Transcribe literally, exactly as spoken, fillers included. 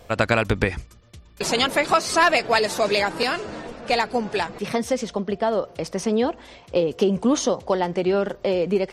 atacar al P P. El señor Feijóo sabe cuál es su obligación, que la cumpla. Fíjense si es complicado este señor, eh, que incluso con la anterior eh, dirección